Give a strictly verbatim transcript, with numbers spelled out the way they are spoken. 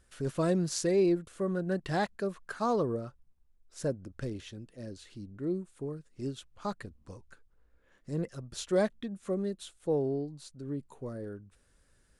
"If I'm saved from an attack of cholera," said the patient as he drew forth his pocketbook and abstracted from its folds the required